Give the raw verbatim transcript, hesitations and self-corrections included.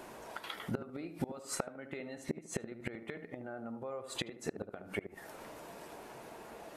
The week was simultaneously celebrated in a number of states in the country.